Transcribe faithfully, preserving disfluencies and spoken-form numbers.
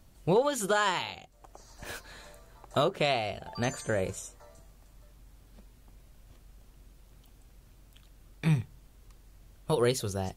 What was that? Okay, next race. What race was that?